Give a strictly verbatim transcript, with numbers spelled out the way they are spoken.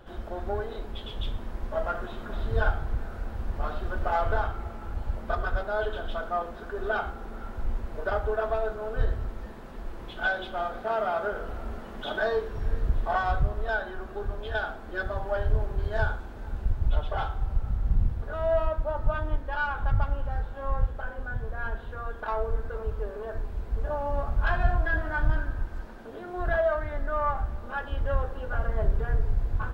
Kumuhi, pamakusikusiya, masimatada, tamakanari at sakawtsikila. Mudato naman nuni, ay masarare, kanay, ano niya, irupuno niya, yamawayno niya, apa? So, papangida, kapangidasyo, parimandasyo, taon tumikirip. So, ayaw na naman, hindi mo rayaw yun, no, madido, tibarel,